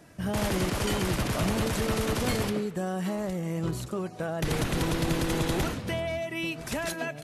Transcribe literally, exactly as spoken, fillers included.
हारे तू और जो बरविदा है उसको टाले तू। तेरी झलक